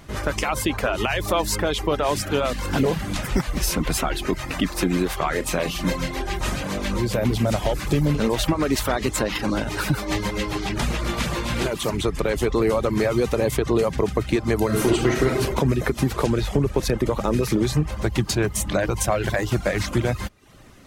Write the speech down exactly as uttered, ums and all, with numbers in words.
Der Klassiker, live auf Sky Sport Austria. Hallo, Sankt Salzburg, gibt es ja diese Fragezeichen. Das ist eines meiner Hauptthemen. Dann lassen wir mal das Fragezeichen mal. Jetzt haben sie ein Dreivierteljahr oder mehr wie ein Dreivierteljahr propagiert, wir wollen Fußball spielen. Kommunikativ kann man das hundertprozentig auch anders lösen. Da gibt es jetzt leider zahlreiche Beispiele.